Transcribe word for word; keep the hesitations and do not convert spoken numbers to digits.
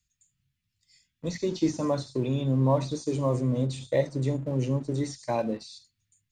Um skatista masculino mostra seus movimentos perto de um conjunto de escadas.